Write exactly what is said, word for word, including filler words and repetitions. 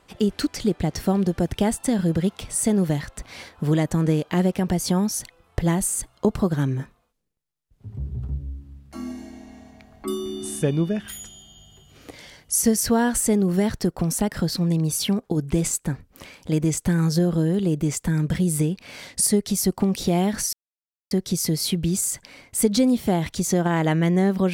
et toutes les plateformes de podcast rubrique Scène ouverte. Vous l'attendez avec impatience, place au programme. Scène ouverte. Ce soir, Scène ouverte consacre son émission au destin. Les destins heureux, les destins brisés, ceux qui se conquièrent, ceux qui se subissent. C'est Jennifer qui sera à la manœuvre aujourd'hui.